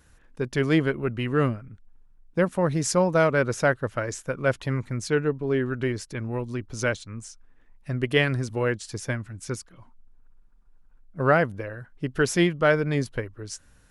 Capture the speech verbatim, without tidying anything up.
that to leave it would be ruin. Therefore he sold out at a sacrifice that left him considerably reduced in worldly possessions, and began his voyage to San Francisco. Arrived there, he perceived by the newspapers